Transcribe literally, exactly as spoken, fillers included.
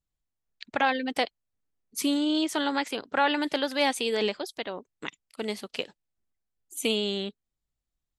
Probablemente, sí, son lo máximo. Probablemente los vea así de lejos, pero bueno, con eso quedo. Sí.